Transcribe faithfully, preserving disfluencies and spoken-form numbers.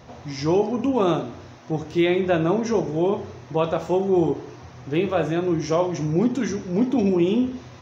jogo do ano, porque ainda não jogou. Botafogo vem fazendo jogos muito, muito ruins